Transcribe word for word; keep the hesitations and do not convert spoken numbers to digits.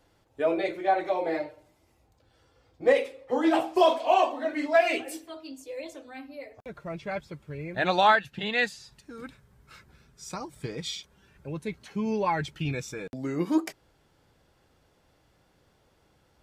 Yo, Nick, we gotta go, man. Nick, hurry the fuck up! We're gonna be late! Are you fucking serious? I'm right here. A Crunchwrap Supreme. And a large penis? Dude, selfish. And we'll take two large penises. Luke?